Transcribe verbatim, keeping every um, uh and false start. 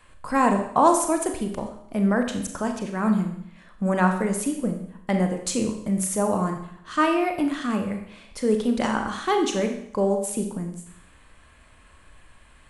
A crowd of all sorts of people and merchants collected round him. One offered a sequin, another two, and so on, higher and higher, till they came to a hundred gold sequins.